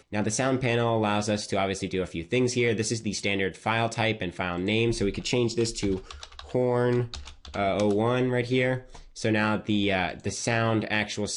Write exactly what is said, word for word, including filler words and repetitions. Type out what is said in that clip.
Now the sound panel allows us to obviously do a few things here. This is the standard file type and file name. So we could change this to horn uh, oh one right here. So now the uh, the sound actual